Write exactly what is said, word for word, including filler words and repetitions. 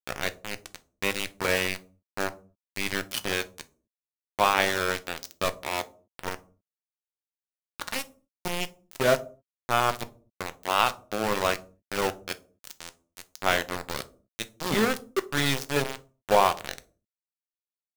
I think many ways leadership, fire, and stuff off. I think Jeff Thomas is a lot more like Bill Tiger Woods. And here's the reason why.